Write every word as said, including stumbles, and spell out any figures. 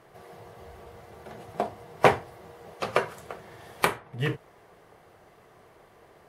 Git.